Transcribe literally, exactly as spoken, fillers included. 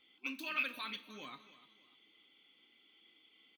มึงโทษเราเป็นความผิดกูเหรอ